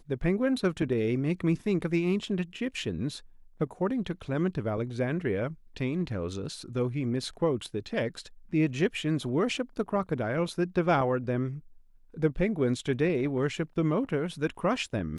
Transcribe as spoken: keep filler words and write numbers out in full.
The penguins of today make me think of the ancient Egyptians. According to Clement of Alexandria, Taine tells us, though he misquotes the text, the Egyptians worshipped the crocodiles that devoured them. The penguins today worship the motors that crush them.